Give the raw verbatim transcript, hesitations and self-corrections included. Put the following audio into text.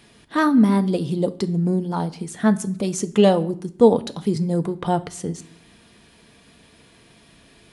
How manly he looked in the moonlight, his handsome face aglow with the thought of his noble purposes.